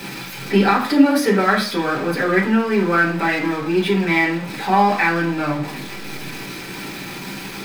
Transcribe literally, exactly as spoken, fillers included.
The Optimo cigar store was originally run by a Norwegian man, Paul Allen Moe.